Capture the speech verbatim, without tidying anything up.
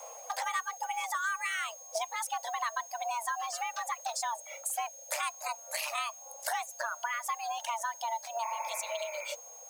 Pas trouvé la bonne combinaison, alright! J'ai presque trouvé la bonne combinaison, mais je vais vous dire quelque chose. C'est très, très, très frustrant pour la simple et unique raison que notre ennemi est plus